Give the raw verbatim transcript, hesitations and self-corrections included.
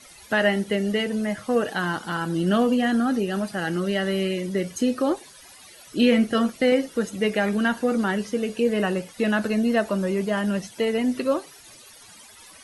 para entender mejor a, a mi novia, ¿no? Digamos, a la novia de, del chico, y entonces, pues de que de alguna forma a él se le quede la lección aprendida cuando yo ya no esté dentro,